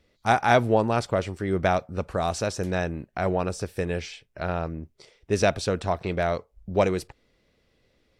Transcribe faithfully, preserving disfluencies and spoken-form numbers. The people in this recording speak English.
I, I have one last question for you about the process, and then I want us to finish um, this episode talking about what it was